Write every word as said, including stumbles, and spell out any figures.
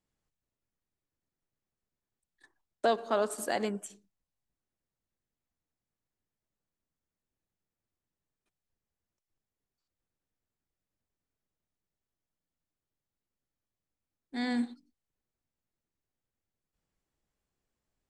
طب خلاص اسألي انتي. امم